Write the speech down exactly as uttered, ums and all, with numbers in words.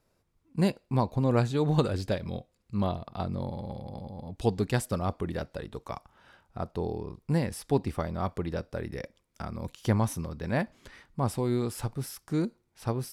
ね、まあこのラジオボーダー自体もまああのポッドキャストのアプリだったりとか、あとね Spotify のアプリだったりであの聞けますのでね、まあそういうサブスクサブス